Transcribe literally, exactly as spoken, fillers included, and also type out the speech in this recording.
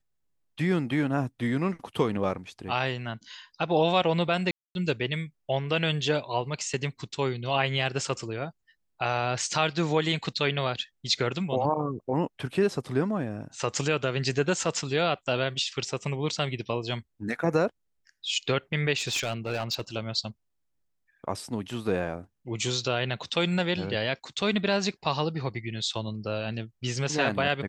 Dune Dune ha. Dune'un kutu oyunu varmış direkt. Aynen. Abi o var, onu ben de gördüm de benim ondan önce almak istediğim kutu oyunu aynı yerde satılıyor. Aa, Stardew Valley'in kutu oyunu var. Hiç gördün mü onu? Oha, onu Türkiye'de satılıyor mu o ya? Satılıyor. DaVinci'de de satılıyor. Hatta ben bir fırsatını bulursam gidip alacağım. Ne kadar? Şu dört bin beş yüz şu anda, yanlış hatırlamıyorsam. Aslında ucuz da ya. Ucuz da aynen. Kutu oyununa verilir Evet. ya. Ya kutu oyunu birazcık pahalı bir hobi günün sonunda. Yani biz mesela Yani bayağı bir